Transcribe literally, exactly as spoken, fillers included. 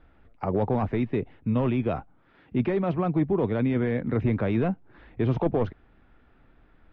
Agua con aceite, no liga. ¿Y qué hay más blanco y puro que la nieve recién caída? Esos copos